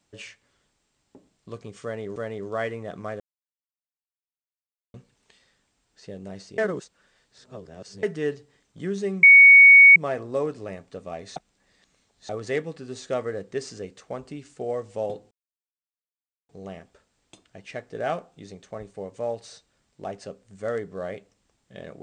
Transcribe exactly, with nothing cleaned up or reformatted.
looking for any for any writing that might have. See how nice the arrows. Oh, that's I did using my load lamp device. I was able to discover that this is a twenty-four volt lamp. I checked it out using twenty-four volts. Lights up very bright, and it works.